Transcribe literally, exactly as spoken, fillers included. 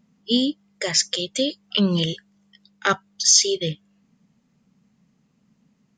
y casquete en el ábside.